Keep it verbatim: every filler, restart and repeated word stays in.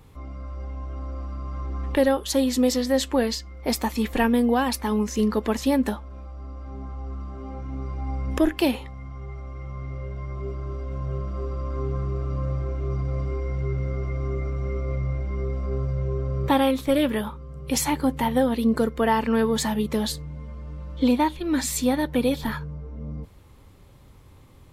Pero seis meses después, esta cifra mengua hasta un cinco por ciento. ¿Por qué? Para el cerebro es agotador incorporar nuevos hábitos. Le da demasiada pereza.